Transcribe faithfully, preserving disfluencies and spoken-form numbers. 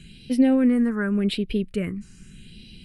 There's no one in the room when she peeped in.